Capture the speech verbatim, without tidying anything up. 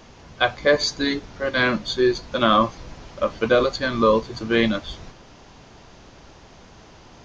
Aceste pronounces an oath of fidelity and loyalty to Venus.